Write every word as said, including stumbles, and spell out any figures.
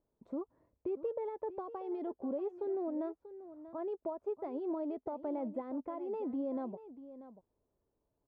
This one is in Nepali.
छु त्यति बेला त तपाईँ मेरो कुरै सुन्नुहुन्न अनि पछि चाहिँ मैले तपाईलाई जानकारी नै दिएन।